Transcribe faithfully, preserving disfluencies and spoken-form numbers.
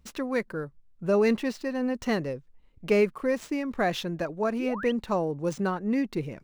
Mister Wicker, though interested and attentive, gave Chris the impression that what he had been told was not new to him.